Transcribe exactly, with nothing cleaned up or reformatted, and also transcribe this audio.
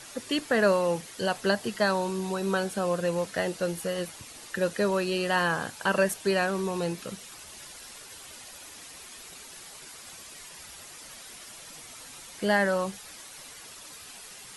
ti, pero la plática un muy mal sabor de boca, entonces creo que voy a ir a, a respirar un momento. Claro.